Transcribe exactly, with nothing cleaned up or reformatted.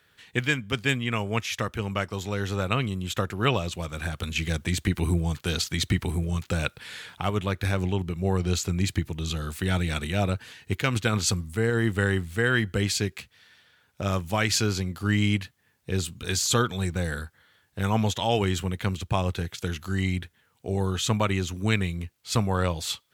And then, but then, you know, once you start peeling back those layers of that onion, you start to realize why that happens. You got these people who want this, these people who want that. I would like to have a little bit more of this than these people deserve, yada, yada, yada. It comes down to some very, very, very basic uh, vices, and greed is, is certainly there. And almost always when it comes to politics, there's greed or somebody is winning somewhere else.